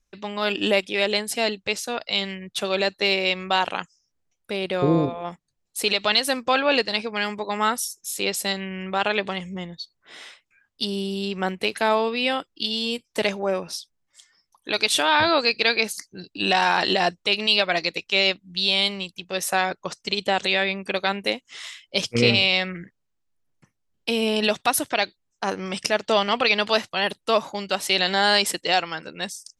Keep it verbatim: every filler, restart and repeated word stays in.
te pongo la equivalencia del peso en chocolate en barra. Uh, Pero si le pones en polvo, le tenés que poner un poco más. Si es en barra, le pones menos. Y manteca, obvio, y tres huevos. Lo que yo hago, que creo que es la, la técnica para que te quede bien y tipo esa costrita arriba bien crocante, es mm, que mm, eh, los pasos para a mezclar todo, ¿no? Porque no puedes poner todo junto así de la nada y se te arma, ¿entendés?